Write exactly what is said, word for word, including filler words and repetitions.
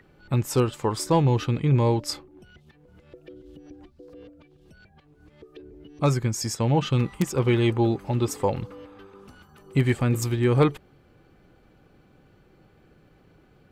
and search for slow motion in modes. As you can see, slow motion is available on this phone. If you find this video helpful,